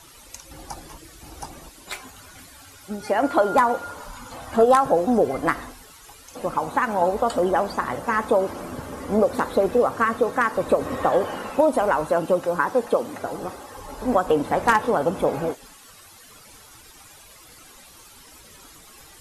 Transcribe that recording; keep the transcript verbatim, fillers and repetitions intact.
想退休，退休好悶啊！做後生我好多退休晒，加租五六十歲都話加租加到做唔到，搬上樓上做做下都做唔到咯。咁我哋唔使加租係咁做起。